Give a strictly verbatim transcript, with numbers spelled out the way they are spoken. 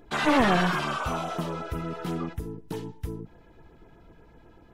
Hair.